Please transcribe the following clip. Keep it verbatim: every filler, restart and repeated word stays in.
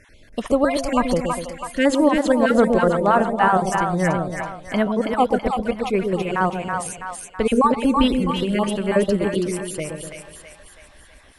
If the worst happens, Hasbro will bring overboard a lot of ballast and heroes, and it will look like a big victory for the Alchemists, but he won't be beaten if he has the road to the east safe.